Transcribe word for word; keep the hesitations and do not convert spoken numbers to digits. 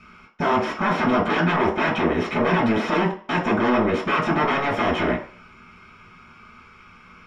The exclusive branding with Badger is committed to safe, ethical, and responsible manufacturing.